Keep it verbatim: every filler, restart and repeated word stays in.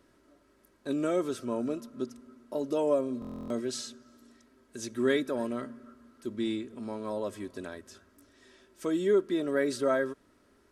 A nervous moment, but although I'm nervous, it's a great honor to be among all of you tonight. For a European race driver,